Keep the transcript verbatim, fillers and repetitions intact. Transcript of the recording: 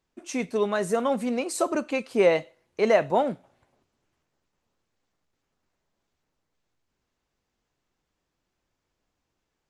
o título, mas eu não vi nem sobre o que que é. Ele é bom?